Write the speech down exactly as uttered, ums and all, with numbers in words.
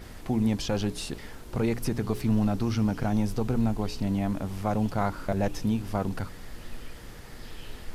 wspólnie przeżyć projekcję tego filmu na dużym ekranie z dobrym nagłośnieniem w warunkach letnich, w warunkach